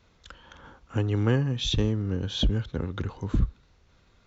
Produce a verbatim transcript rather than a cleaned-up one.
аниме семь смертных грехов